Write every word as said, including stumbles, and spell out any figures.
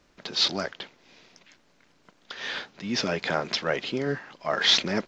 to select. These icons right here are snap